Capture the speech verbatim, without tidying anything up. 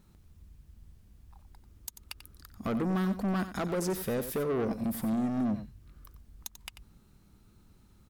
Odumankuma abɔdze fɛɛfɛw wɔ mfonyin no mu.